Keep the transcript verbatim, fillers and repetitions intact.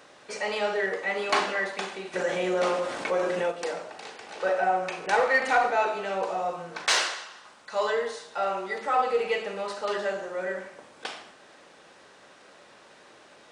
Any other, any opener speed feed for the Halo or the Pinocchio. But um, now we're going to talk about, you know, um, colors. Um, you're probably going to get the most colors out of the rotor.